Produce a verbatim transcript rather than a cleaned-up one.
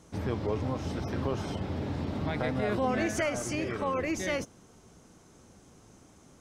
Ο κόσμος δυστυχώς χωρίς εσύ, χωρίς εσύ.